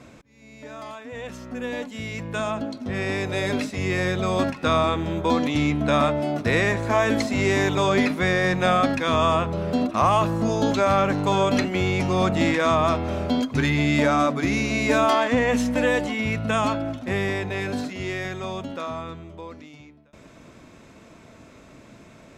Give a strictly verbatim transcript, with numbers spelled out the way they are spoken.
Estrellita en el cielo tan bonita, deja el cielo y ven acá a jugar conmigo ya. Brilla, brilla estrellita en el cielo tan bonita.